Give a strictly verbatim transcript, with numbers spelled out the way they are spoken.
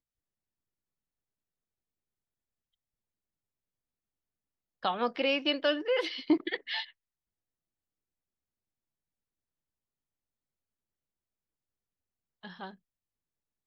¿Cómo crees? Y entonces, ajá.